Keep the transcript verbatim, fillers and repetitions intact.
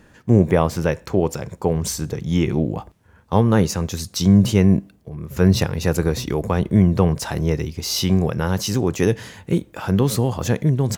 目标是在拓展公司的业务啊。好，那以上就是今天我们分享一下这个有关运动产业的一个新闻啊。其实我觉得，哎，很多时候好像运动产